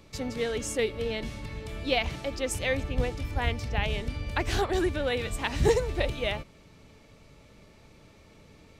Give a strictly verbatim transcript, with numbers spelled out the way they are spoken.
Really suit me, and yeah, it just everything went to plan today, and I can't really believe it's happened, but yeah.